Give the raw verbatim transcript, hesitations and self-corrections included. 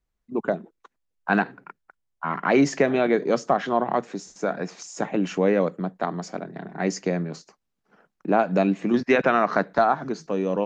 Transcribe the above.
له كام؟ انا ع- عايز كام يا يا اسطى عشان اروح اقعد في السا... في الساحل شويه واتمتع مثلا؟ يعني عايز كام يا اسطى؟ لا ده الفلوس ديت انا لو خدتها احجز طيران